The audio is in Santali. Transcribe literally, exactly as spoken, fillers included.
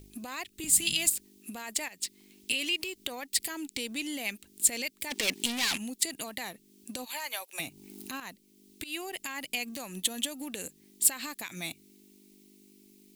ᱵᱟᱨ P C S Bajaj L E D torch ᱠᱟᱢ ᱴᱮᱵᱤᱞ ᱞᱮᱢᱯ ᱥᱮᱞᱮᱫ ᱠᱟᱛᱮᱫ ᱤᱧᱟᱹᱜ ᱢᱩᱪᱟᱹᱫ ᱚᱨᱰᱟᱨ ᱫᱚᱦᱲᱟ ᱧᱚᱜ ᱢᱮ ᱟᱨ ᱯᱤᱭᱳᱨ ᱟᱨ ᱮᱠᱫᱚᱢ ᱡᱚᱡᱚ ᱜᱩᱰᱟᱹ ᱥᱟᱦᱟ ᱠᱟᱜ ᱢᱮ ᱾